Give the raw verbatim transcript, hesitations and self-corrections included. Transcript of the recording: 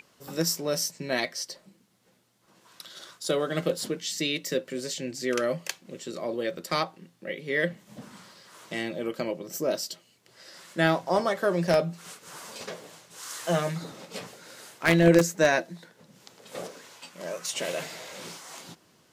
this list next. So we're going to put switch C to position zero, which is all the way at the top, right here, and it'll come up with this list. Now, on my Carbon Cub, um, I noticed that, alright, let's try to,